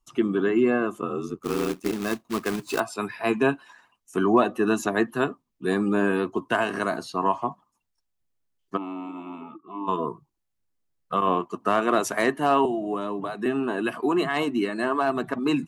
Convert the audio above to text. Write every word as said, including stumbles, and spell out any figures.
إسكندرية، فذكرياتي هناك ما كانتش أحسن حاجة في الوقت ده ساعتها، لأن كنت هغرق الصراحة. ف آه آه كنت هغرق ساعتها و- وبعدين لحقوني عادي، يعني أنا ما ما كملتش.